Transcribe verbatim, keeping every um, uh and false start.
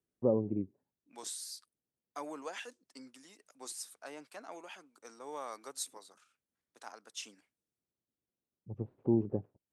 بقى وانجليزي. بص، اول واحد انجليزي، بص في ايا كان اول واحد اللي هو جادز فازر بتاع الباتشينو. ما شفتوش ده.